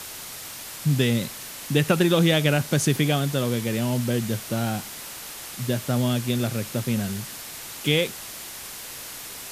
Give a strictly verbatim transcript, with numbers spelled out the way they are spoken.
de, de esta trilogía, que era específicamente lo que queríamos ver. Ya está, ya estamos aquí en la recta final. ¿Qué,